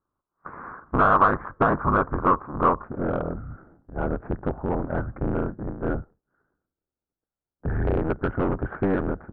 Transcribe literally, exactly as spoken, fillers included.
Nou, waar ik spijt van heb is dat, dat, uh, ja, dat zit toch gewoon eigenlijk in de, in de, de hele persoonlijke sfeer met